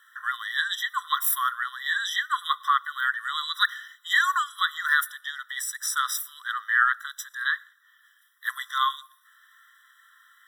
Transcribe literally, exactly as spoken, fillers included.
It really is. You know what fun really is. You know what popularity really looks like. You know what you have to do to be successful in America today. And we go,